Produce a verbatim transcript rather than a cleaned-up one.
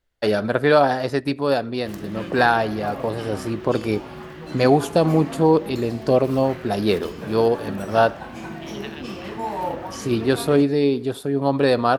playa, me refiero a ese tipo de ambiente, no playa, cosas así, porque me gusta mucho el entorno playero. Yo, en verdad, sí, yo soy de, yo soy un hombre de mar.